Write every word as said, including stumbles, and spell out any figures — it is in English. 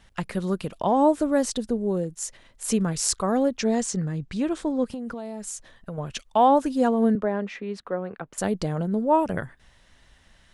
I could look at all the rest of the woods, see my scarlet dress in my beautiful looking glass, and watch all the yellow and brown trees growing upside down in the water.